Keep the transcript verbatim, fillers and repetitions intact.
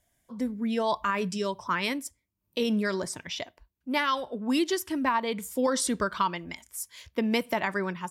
the real ideal clients in your listenership. Now, we just combated four super common myths. The myth that everyone has